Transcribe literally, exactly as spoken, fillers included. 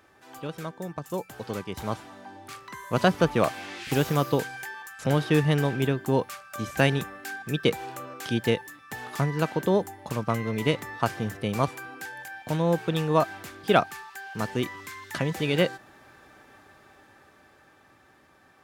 広島コンパスをお届けします。私たちは広島とその周辺の魅力を実際に見て、聞いて、感じたことをこの番組で発信しています。このオープニングは平、松井、上重で